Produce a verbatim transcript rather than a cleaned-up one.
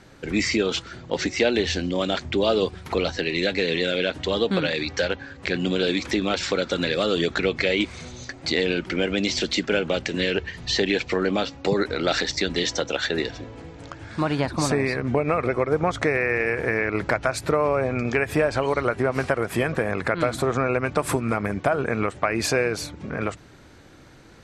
servicios oficiales no han actuado con la celeridad que deberían haber actuado mm. para evitar que el número de víctimas fuera tan elevado. Yo creo que ahí el primer ministro Tsipras va a tener serios problemas por la gestión de esta tragedia. ¿sí? Morillas, ¿cómo lo ves? Sí, bueno, recordemos que el catastro en Grecia es algo relativamente reciente. El catastro mm. es un elemento fundamental en los países, en los